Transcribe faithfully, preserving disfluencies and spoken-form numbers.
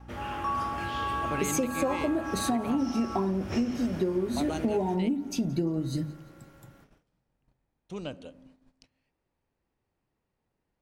Ces formes sont vendues en unidose ou en multidose.